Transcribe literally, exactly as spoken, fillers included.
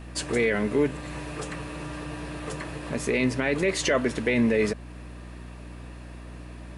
Square and good. That's the ends made. Next job is to bend these